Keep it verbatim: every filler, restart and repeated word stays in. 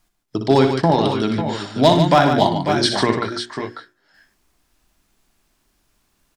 The boy prodded them one by one with his crook.